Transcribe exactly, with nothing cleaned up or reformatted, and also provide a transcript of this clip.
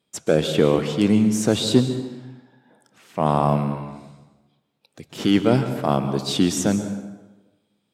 special healing session from the Kiva, from the Chi Sun.